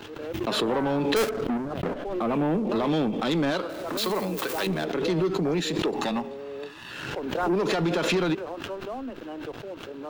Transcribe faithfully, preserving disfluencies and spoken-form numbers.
a Sovramonte, a Lamon, Lamon a Imer, a Sovramonte a Imer, perché i due comuni si toccano. Uno che abita a Fiera di